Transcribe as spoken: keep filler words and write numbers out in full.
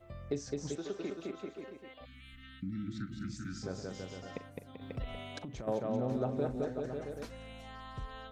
Es, es justo eso que, que, que, que los artistas escuchado, no, la fe, la fe, la fe.